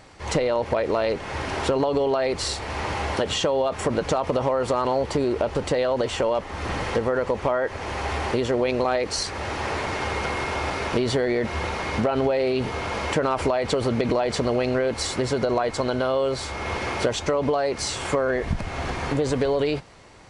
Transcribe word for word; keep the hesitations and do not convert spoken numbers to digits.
tail white light. So logo lights that show up from the top of the horizontal to up the tail, they show up the vertical part. These are wing lights. These are your runway turn-off lights. Those are the big lights on the wing roots. These are the lights on the nose. These are strobe lights for visibility.